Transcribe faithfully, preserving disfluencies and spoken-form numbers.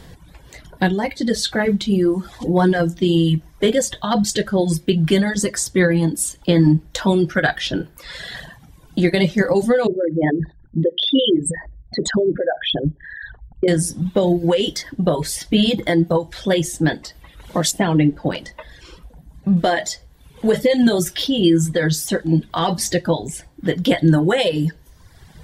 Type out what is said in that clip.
I'd like to describe to you one of the biggest obstacles beginners experience in tone production. You're going to hear over and over again, the keys to tone production is bow weight, bow speed, and bow placement, or sounding point. But within those keys, there's certain obstacles that get in the way